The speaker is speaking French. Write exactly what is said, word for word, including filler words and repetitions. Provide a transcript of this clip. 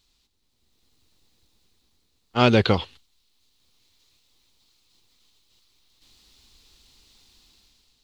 Ah, d'accord.